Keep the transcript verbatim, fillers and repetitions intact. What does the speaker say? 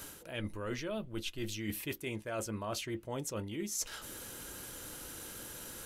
Ambrosia, which gives you fifteen thousand mastery points on use.